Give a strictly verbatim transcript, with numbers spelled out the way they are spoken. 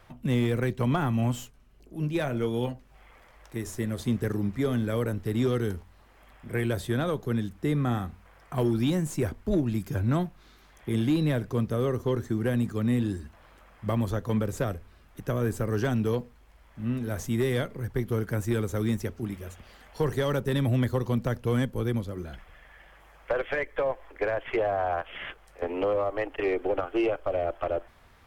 eh, retomamos un diálogo que se nos interrumpió en la hora anterior relacionado con el tema audiencias públicas, ¿no? En línea al contador Jorge Urani, con él vamos a conversar. Estaba desarrollando mmm, las ideas respecto del que han sido las audiencias públicas. Jorge, ahora tenemos un mejor contacto, ¿eh? Podemos hablar. Perfecto, gracias. Nuevamente buenos días para, para